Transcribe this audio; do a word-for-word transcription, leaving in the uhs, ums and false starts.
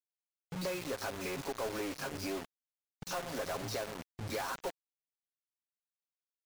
Đây là thần niệm của cầu Ly Thân Dương. Thân là động chân, giả cốt